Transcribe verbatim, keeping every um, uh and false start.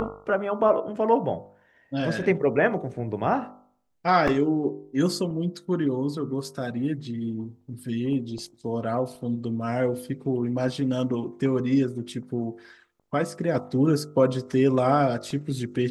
para mim é um valor, um valor bom. Você tem É. problema com o fundo do mar? Ah, eu, eu sou muito curioso, eu gostaria de ver, de explorar o fundo do mar. Eu fico imaginando teorias do tipo, quais criaturas pode ter lá, tipos de peixe